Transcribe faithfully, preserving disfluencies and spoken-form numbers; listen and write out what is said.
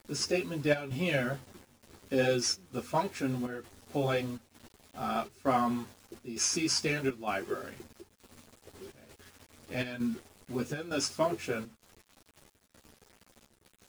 the statement down here is the function we're pulling uh, from the C standard library. Okay. And within this function,